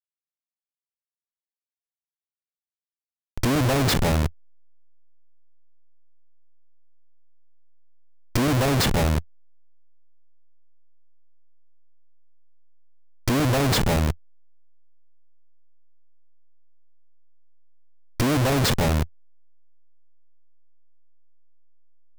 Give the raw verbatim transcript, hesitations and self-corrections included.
Do legs one. Do legs one. Do legs one. Do legs one.